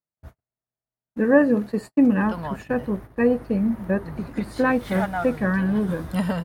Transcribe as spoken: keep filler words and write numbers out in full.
The result is similar to shuttle plating, but it is lighter, thicker and looser.